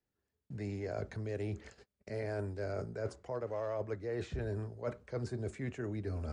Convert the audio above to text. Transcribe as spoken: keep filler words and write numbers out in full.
the uh, committee, and uh, that's part of our obligation, and what comes in the future, we don't know.